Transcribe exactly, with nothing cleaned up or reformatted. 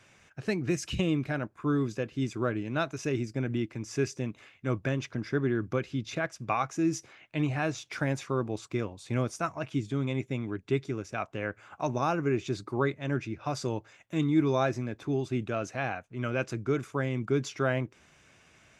I think this game kind of proves that he's ready, and not to say he's going to be a consistent, you know, bench contributor, but he checks boxes and he has transferable skills. You know, it's not like he's doing anything ridiculous out there. A lot of it is just great energy, hustle, and utilizing the tools he does have. You know, that's a good frame, good strength.